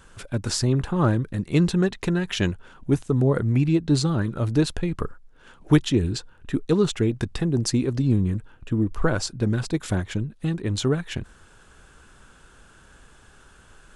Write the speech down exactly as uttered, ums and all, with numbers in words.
At the same time, an intimate connection with the more immediate design of this paper, which is to illustrate the tendency of the Union to repress domestic faction and insurrection.